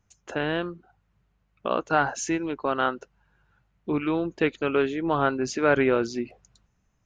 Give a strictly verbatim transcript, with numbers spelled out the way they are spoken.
استم را تحصیل می کنند: علوم، تکنولوژی، مهندسی و ریاضی.